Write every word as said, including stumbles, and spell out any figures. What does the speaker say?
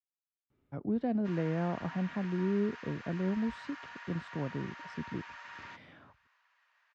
er uddannet lærer, og han har levet af at lave musik en stor del af sit liv.